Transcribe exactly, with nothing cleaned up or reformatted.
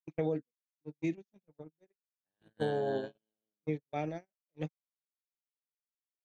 Revólver. Los virus en revólver Ah. tipo Nirvana, no